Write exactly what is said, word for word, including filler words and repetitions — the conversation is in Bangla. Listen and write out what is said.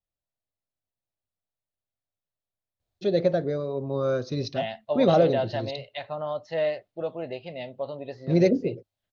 কিছু দেখে থাকবে সিরিজটা, হ্যাঁ খুবই ভালো অবশ্যই এটা কিন্তু হচ্ছে আমি সিরিজটা। এখনো হচ্ছে পুরোপুরি দেখিনি, আমি প্রথম দুইটা তুমি সিজন দেখেছো? দেখছি।